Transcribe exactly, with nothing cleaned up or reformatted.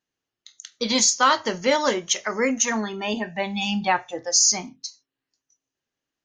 It is thought the village originally may have been named after the saint.